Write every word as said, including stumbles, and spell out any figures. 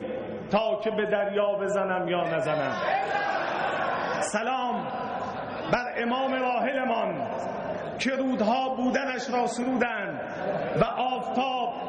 تا که به دریا بزنم یا نزنم. سلام بر امام راحلمان که رودها بودنش را سرودند و آفتاب